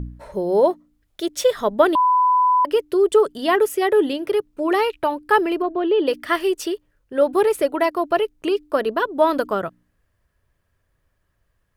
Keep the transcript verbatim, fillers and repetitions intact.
ହୋ, କିଛି ହବନି। ଆଗେ ତୁ ଯୋଉ ଇଆଡୁ ସିଆଡୁ ଲିଙ୍କ୍‌ରେ ପୁଳାଏ ଟଙ୍କା ମିଳିବ ବୋଲି ଲେଖା ହେଇଛି, ଲୋଭରେ ସେଗୁଡ଼ାକ ଉପରେ କ୍ଲିକ୍ କରିବା ବନ୍ଦ କର।